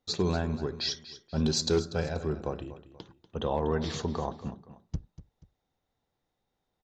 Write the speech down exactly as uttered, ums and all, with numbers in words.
language, understood by everybody, but already forgotten.